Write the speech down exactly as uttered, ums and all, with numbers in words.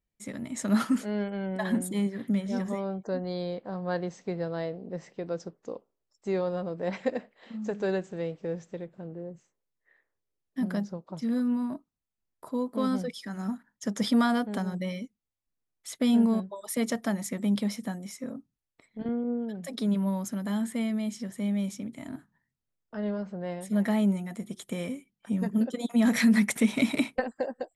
ですよね。その うん男うんうん。性名いや、詞女性。本当にあんまり好きじゃないんですけど、ちょっと必要なので うちょっとんずつ勉強してる感じです。なんかうん、そうか、自そうか。分も高校のうんうん。時かな。ちょっと暇だっうんうん。たので、スペイン語をうんうん。忘れちゃったんですけど、勉強してたんですよ。うーそのん。時にもうその男性名詞、女性名詞みたいな、ありますね。その概念が出てきて、えもう本当に意味わかんなくて